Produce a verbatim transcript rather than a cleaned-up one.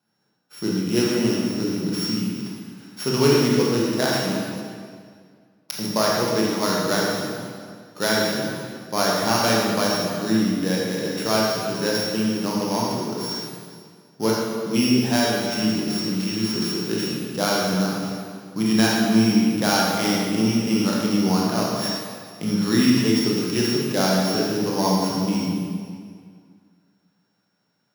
for the giving and for the received, for the way that we cultivate attachment, and by cultivating a heart of gratitude, gratitude, by combating the vice of greed that, that tries to possess things that don't belong to us. What we have is Jesus, and Jesus is sufficient. God is enough. We do not need God and anything or anyone else. And greed takes the gift of God and says it belongs to me.